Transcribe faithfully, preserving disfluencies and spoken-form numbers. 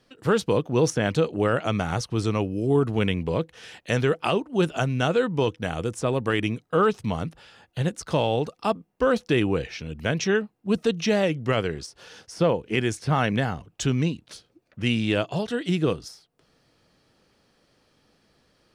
First book, Will Santa Wear a Mask, was an award-winning book, and they're out with another book now that's celebrating Earth Month, and it's called A Birthday Wish, an adventure with the Jag Brothers. So it is time now to meet the uh, alter egos.